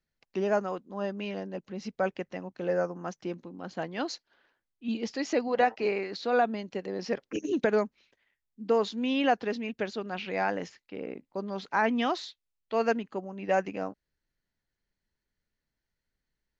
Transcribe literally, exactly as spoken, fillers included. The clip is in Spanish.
que llegan a nueve mil en el principal que tengo, que le he dado más tiempo y más años. Y estoy segura que solamente debe ser, perdón, dos mil a tres mil personas reales, que con los años, toda mi comunidad, digamos,